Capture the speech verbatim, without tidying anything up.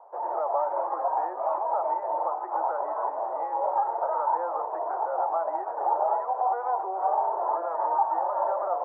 Trabalho foi feito juntamente com a Secretaria de Ambiente, através da secretária Marília, e o governador, o governador Temer, que abraçou.